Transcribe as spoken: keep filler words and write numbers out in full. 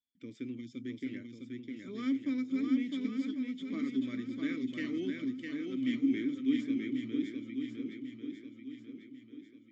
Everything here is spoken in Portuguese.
Então você não vai saber quem é, vai saber quem é. Ela fala claramente que você para do marido dela, que é outro, que é amigo meu, os dois são meus, os dois são amigos meus.